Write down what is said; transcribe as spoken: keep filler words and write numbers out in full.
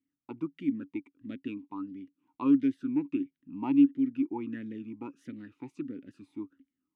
ꯑꯗꯨꯛꯀꯤ ꯃꯇꯤꯛ ꯃꯇꯦꯡ ꯄꯥꯡꯂꯤ꯫ ꯑꯗꯨꯗꯁꯨ ꯅꯠꯇꯦ, ꯃꯅꯤꯄꯨꯔꯒꯤ ꯑꯣꯏꯅ ꯂꯩꯔꯤꯕ ꯁꯉꯥꯏ ꯐꯦꯁꯇꯤꯚꯦꯜ ꯑꯁꯤꯁꯨ